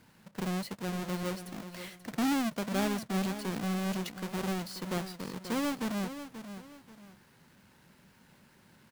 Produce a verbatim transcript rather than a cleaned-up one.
приносит вам удовольствие. Как минимум тогда вы сможете немножечко вернуть себя в свое тело, вернуть